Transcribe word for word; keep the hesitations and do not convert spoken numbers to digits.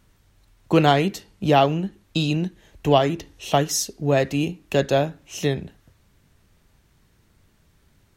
Gwnaed, iawn, un, dwaed, llais, wedi, gyda, llyn.